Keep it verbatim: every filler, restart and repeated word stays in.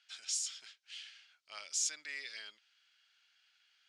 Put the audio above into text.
uh, Cindy and